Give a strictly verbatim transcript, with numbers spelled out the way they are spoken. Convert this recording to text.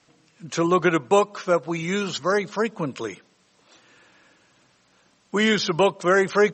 to look at a book that we use very frequently. We use the book very frequently.